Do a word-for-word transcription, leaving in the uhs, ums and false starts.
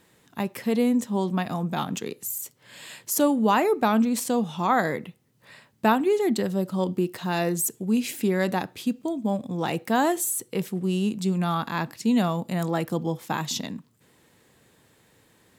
I couldn't hold my own boundaries. So why are boundaries so hard? Boundaries are difficult because we fear that people won't like us if we do not act, you know, in a likable fashion.